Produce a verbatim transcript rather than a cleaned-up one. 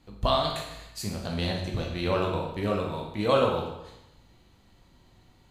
punk, sino también el tipo de biólogo, biólogo, biólogo.